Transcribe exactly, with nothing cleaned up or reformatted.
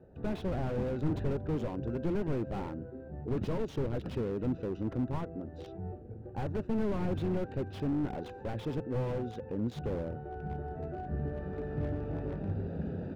special areas until it goes on to the delivery van, which also has chilled and frozen compartments. Everything arrives in your kitchen as fresh as it was in store.